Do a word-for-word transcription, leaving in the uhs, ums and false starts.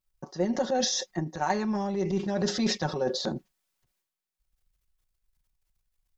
twintigers en trije manlju dy't nei de fyftich lutsen.